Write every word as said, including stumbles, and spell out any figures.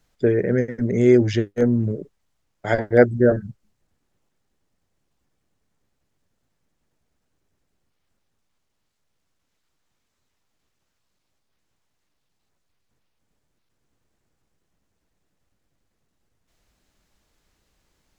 ام ام ايه وجيم وحاجات دي.